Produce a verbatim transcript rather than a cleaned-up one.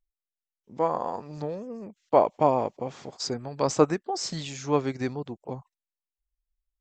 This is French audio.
Ben non, pas, pas, pas forcément. Ben ça dépend si je joue avec des mods ou quoi.